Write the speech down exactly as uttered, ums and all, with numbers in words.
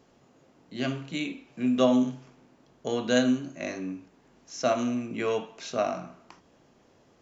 Yaki Udon Oden and Samgyeopsal